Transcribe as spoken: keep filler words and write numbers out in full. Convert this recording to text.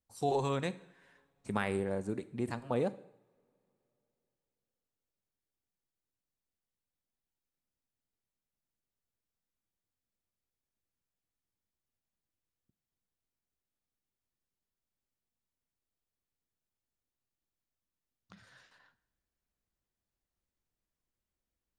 khô hơn ấy. Thì mày là dự định đi tháng mấy á?